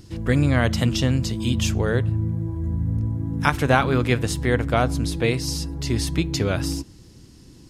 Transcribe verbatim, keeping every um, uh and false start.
bringing our attention to each word. After that, we will give the Spirit of God some space to speak to us.